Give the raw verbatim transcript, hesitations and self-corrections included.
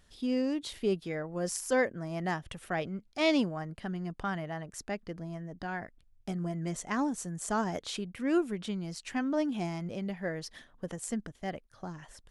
huge figure was certainly enough to frighten anyone coming upon it unexpectedly in the dark. And when Miss Allison saw it, she drew Virginia's trembling hand into hers with a sympathetic clasp.